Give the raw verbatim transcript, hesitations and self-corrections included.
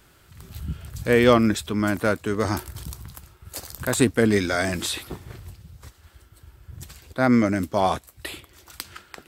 Ei onnistu, meidän täytyy vähän käsipelillä ensin. Tämmönen paatti.